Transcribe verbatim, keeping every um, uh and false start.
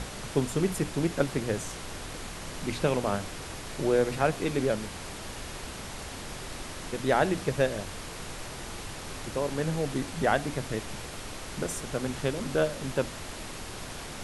خمسمية ستمية الف جهاز بيشتغلوا معاه، ومش عارف ايه اللي بيعمل، بيعلي الكفاءة، بيطور منها وبيعلي كفاءتها. بس فمن خلال ده انت